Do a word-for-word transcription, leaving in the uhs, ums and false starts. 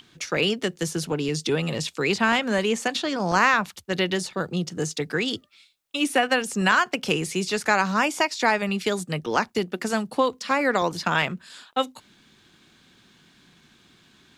trade that this is what he is doing in his free time, and that he essentially laughed that it has hurt me to this degree. He said that it's not the case. He's just got a high sex drive and he feels neglected because I'm, quote, tired all the time. Of